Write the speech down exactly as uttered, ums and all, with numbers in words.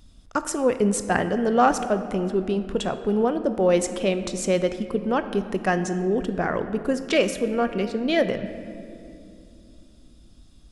Oxen were inspanned, and the last odd things were being put up when one of the boys came to say that he could not get the guns in the water barrel because Jess would not let him near them.